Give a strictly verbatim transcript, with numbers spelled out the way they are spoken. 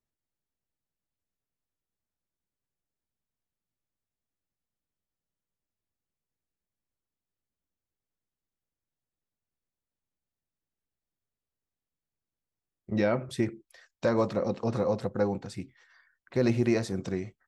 Ya, sí. Te hago otra, ot- otra, otra pregunta, sí. ¿Qué elegirías entre